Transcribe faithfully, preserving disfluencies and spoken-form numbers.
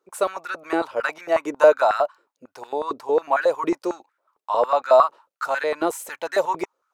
ಸಮುದ್ರದ್ ಮ್ಯಾಲ್ ಹಡಗಿನ್ಯಾಗಿದ್ದಾಗ ಧೋ ಧೋ ಮಳಿ ಹೊಡಿತು. ಅವಾಗ ಕರೆನ ಸೆಟದೇ ಹೋಗಿತ್ತು.